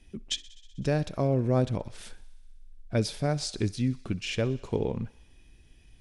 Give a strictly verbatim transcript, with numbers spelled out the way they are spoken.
that are right off, as fast as you could shell corn.